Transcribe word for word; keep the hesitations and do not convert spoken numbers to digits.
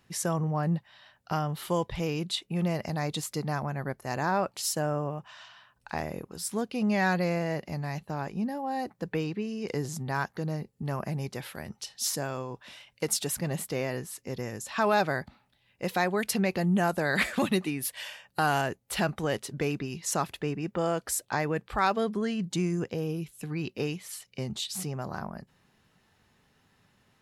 sewn one um, full page unit, and I just did not want to rip that out. So I was looking at it and I thought, you know what? The baby is not going to know any different. So it's just going to stay as it is. However, if I were to make another one of these uh, template baby, soft baby books, I would probably do a three eighths inch seam allowance.